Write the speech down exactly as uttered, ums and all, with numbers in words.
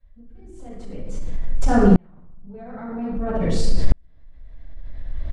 The prince said to it, "Tell me now, where are my brothers?"